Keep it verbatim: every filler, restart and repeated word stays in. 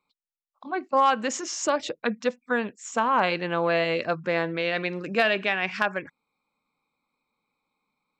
Oh my god, this is such a different side in a way of Band-Maid. I mean, yet again, I haven't